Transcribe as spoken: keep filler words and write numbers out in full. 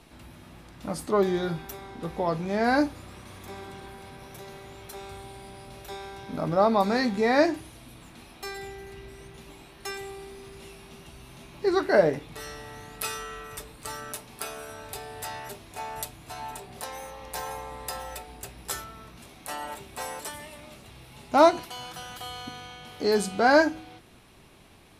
Nastroje dokładnie. Dobra, mamy G. Jest ok. Tak? Jest B.